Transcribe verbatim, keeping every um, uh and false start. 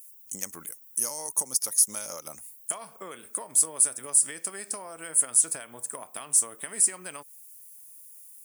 Inga problem. Jag kommer strax med ölen. Ja, öl. Kom så sätter vi oss. Vi tar, vi tar fönstret här mot gatan så kan vi se om det är något.